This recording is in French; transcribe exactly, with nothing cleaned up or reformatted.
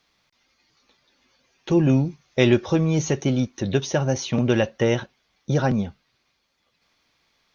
Tolou est le premier satellite d'observation de la Terre iranien.